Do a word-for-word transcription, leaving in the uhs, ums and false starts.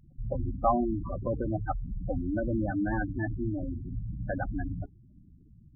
ผมต้องขอโทษด้วยนะครับผมไม่ได้มีอำนาจหน้าที่ในระดับนั้นครับ